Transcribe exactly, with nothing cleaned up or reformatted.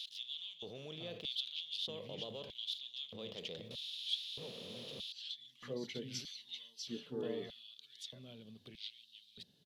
বহুমূলীয়া কেইবাটাও অভাৱত হৈ থাকে। Projects,